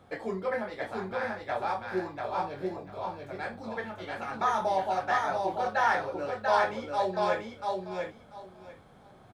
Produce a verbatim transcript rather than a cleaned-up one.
แต่คุณก็ไปทำเอกสารก็ไปทำเอกสารคุณแต่ว่าเงินคุณก็เอาเงินดังนั้นคุณจะไปทำเอกสารบ้าบอคอแตกคุณก็ได้หมดเลยตอนนี้เอาเงินนี้เอาเงิน